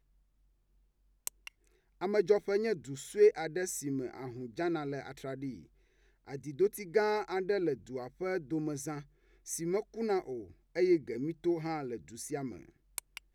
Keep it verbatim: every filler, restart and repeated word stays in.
Amedzɔƒe nye du sue aɖe si me ahũ dzana le atraɖii. Adidoti gã aɖe le dua ƒe domezã si mekuna o eye gemito hã le du sia me.